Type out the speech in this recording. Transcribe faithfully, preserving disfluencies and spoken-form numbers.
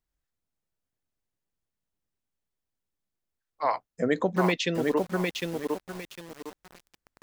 Ó, eu me comprometi no eu me grupo, comprometi no grupo, comprometi no grupo.